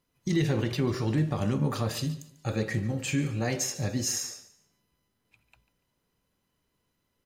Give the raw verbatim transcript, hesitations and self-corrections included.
Il est fabriqué aujourd'hui par Lomographie avec une monture Leitz à vis.